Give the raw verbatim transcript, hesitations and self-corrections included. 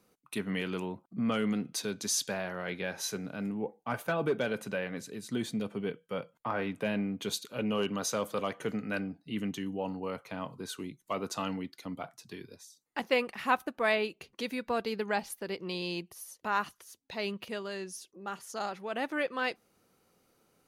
given me a little moment to despair, I guess. And and I felt a bit better today, and it's it's loosened up a bit. But I then just annoyed myself that I couldn't then even do one workout this week by the time we'd come back to do this. I think have the break, give your body the rest that it needs, baths, painkillers, massage, whatever it might